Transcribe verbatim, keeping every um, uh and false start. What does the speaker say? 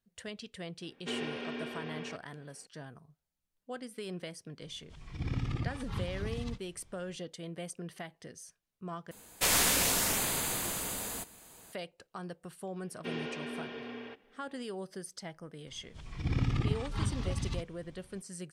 twenty twenty issue of the Financial Analyst Journal. What is the investment issue? Does varying the exposure to investment factors, market effect on the performance of a mutual fund? How do the authors tackle the issue? The authors investigate whether differences exist